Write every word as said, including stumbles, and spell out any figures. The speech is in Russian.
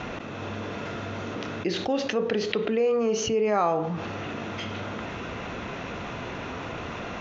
искусство преступления сериал